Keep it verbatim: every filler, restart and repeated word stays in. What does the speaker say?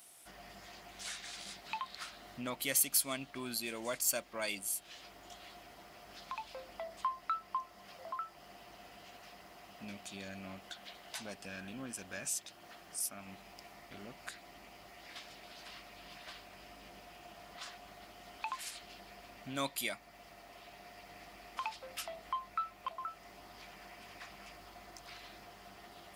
Nokia six one two zero, what's the price? Nokia Note, but uh, Lenovo is the best. Some look. Nokia.